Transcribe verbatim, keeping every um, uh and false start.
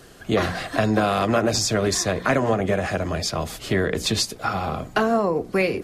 Yeah, and uh, I'm not necessarily saying... I don't want to get ahead of myself here. It's just... Uh... Oh, wait.